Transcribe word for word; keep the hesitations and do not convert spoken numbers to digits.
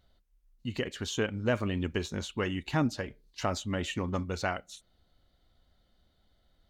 you get to a certain level in your business where you can take transformational numbers out.